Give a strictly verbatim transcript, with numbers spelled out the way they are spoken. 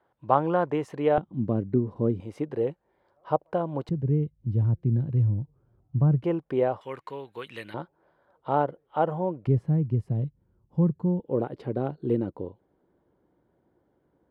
ᱵᱟᱝᱞᱟᱫᱮᱥ ᱨᱮᱭᱟᱜ ᱵᱟᱹᱨᱰᱩ ᱦᱚᱭ ᱦᱤᱸᱥᱤᱫ ᱨᱮ ᱦᱟᱯᱛᱟ ᱢᱩᱪᱟᱹᱫ ᱨᱮ ᱡᱟᱦᱟᱸ ᱛᱤᱱᱟᱹᱜ ᱨᱮᱦᱚᱸ ᱵᱟᱨᱜᱮᱞ ᱯᱮᱭᱟ ᱦᱚᱲ ᱠᱚ ᱜᱚᱡ ᱞᱮᱱᱟ ᱟᱨ ᱟᱨᱦᱚᱸ ᱜᱮᱥᱟᱭ ᱜᱮᱥᱟᱭ ᱦᱚᱲ ᱠᱚ ᱚᱲᱟᱜ ᱪᱷᱟᱰᱟ ᱞᱮᱱᱟ ᱠᱚ ᱾